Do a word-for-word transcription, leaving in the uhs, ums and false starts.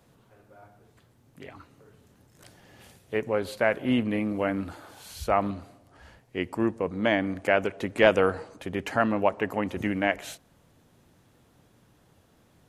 Yeah. It was that evening when some a group of men gathered together to determine what they're going to do next.